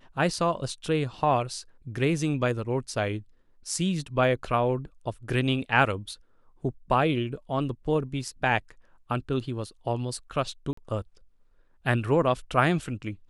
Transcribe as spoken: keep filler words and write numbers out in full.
I saw a stray horse grazing by the roadside, seized by a crowd of grinning Arabs who piled on the poor beast's back until he was almost crushed to earth, and rode off triumphantly,